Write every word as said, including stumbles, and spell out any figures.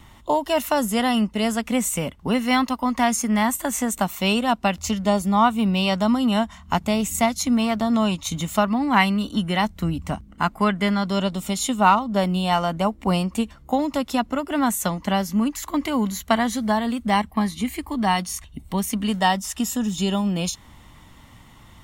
ou quer fazer a empresa crescer. O evento acontece nesta sexta-feira a partir das nove e meia da manhã até as sete e meia da noite, de forma online e gratuita. A coordenadora do festival, Daniela Del Puente, conta que a programação traz muitos conteúdos para ajudar a lidar com as dificuldades e possibilidades que surgiram neste